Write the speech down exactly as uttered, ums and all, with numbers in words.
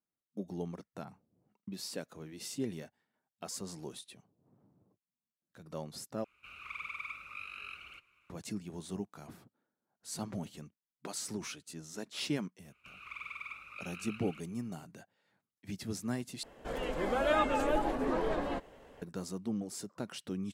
углом рта, без всякого веселья, а со злостью. Когда он встал, хватил его за рукав. «Самохин, послушайте, зачем это? Ради бога, не надо. Ведь вы знаете все...» Тогда задумался так, что ни